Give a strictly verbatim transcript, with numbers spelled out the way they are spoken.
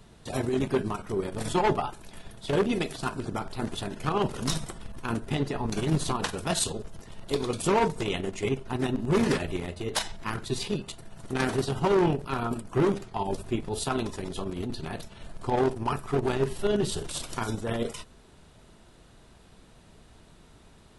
a really good microwave absorber. So if you mix that with about ten percent carbon and paint it on the inside of a vessel, it will absorb the energy and then re-radiate it out as heat. Now there's a whole um, group of people selling things on the internet called microwave furnaces, and they